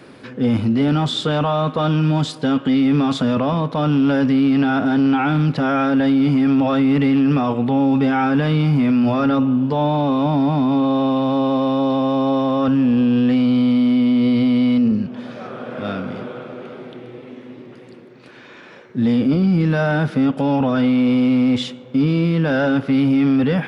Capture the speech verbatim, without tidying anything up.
اهدنا الصراط المستقيم صراط الذين أنعمت عليهم غير المغضوب عليهم ولا الضالين آمين. لإيلاف قريش إيلافهم رحلة